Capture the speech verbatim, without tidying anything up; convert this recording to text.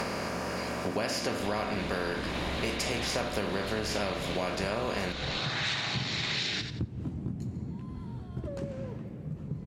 West of Rottenburg, it takes up the rivers of Wadoux and